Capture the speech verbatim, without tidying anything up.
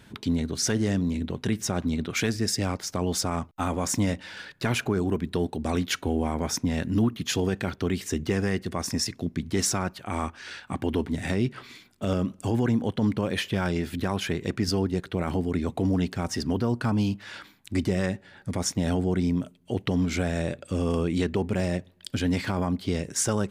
Niekto sedem, niekto tridsať, niekto šesťdesiat, stalo sa. A vlastne ťažko je urobiť toľko balíčkov a vlastne nútiť človeka, ktorý chce deväť, vlastne si kúpiť desať a, a podobne. Hej. Uh, hovorím o tomto ešte aj v ďalšej epizóde, ktorá hovorí o komunikácii s modelkami, kde vlastne hovorím o tom, že uh, je dobré, že nechávam tie select